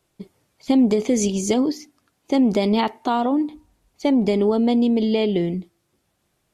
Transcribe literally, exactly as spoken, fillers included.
Tamda tazegzawt, tamda n yiεeṭṭaren, tamda n waman imellalen.